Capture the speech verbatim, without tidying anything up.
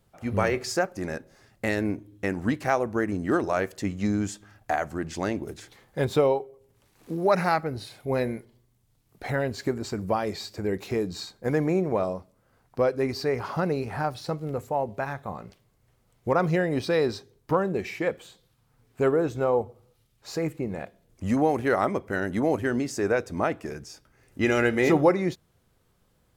you by accepting it and and recalibrating your life to use average language. And so what happens when parents give this advice to their kids and they mean well, but they say, honey, have something to fall back on? What I'm hearing you say is burn the ships. There is no safety net. You won't hear, I'm a parent, you won't hear me say that to my kids. You know what I mean? So what do you